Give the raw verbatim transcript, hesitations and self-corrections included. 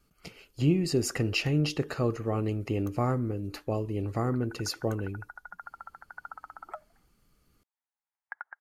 Users can change the code running the environment while the environment is running.